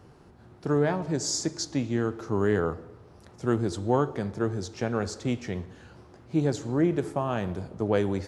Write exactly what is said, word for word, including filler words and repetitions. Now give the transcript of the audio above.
Throughout his sixty-year career, through his work and through his generous teaching, he has redefined the way we